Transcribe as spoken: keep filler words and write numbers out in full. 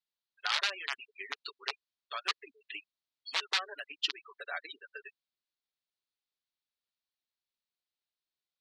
நாராயணனின் எழுத்து முறை பகட்டின்றி இயல்பான நகைச்சுவை கொண்டதாக இருந்தது.